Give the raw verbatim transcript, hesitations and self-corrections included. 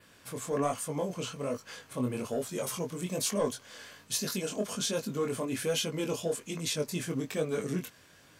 Voor, voor laag vermogensgebruik van de Middengolf die afgelopen weekend sloot. De stichting is opgezet door de van diverse Middengolf-initiatieven bekende Ruud